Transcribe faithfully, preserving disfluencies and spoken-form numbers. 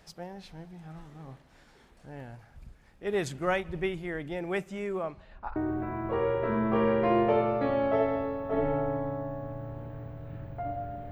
Spanish, maybe? I don't know. Man, it is great to be here again with you. Um, I